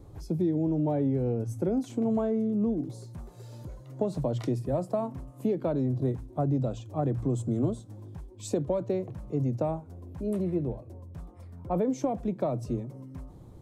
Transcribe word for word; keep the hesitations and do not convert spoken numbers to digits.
să fie unul mai strâns și unul mai loose. Poți să faci chestia asta, fiecare dintre Adidas are plus-minus și se poate edita individual. Avem și o aplicație